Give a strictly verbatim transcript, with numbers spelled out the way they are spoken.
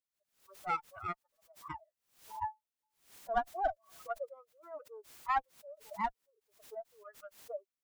with that, we're also going to get higher. So that's good. What they're going to do is advocate, advocate is a fancy word for safe.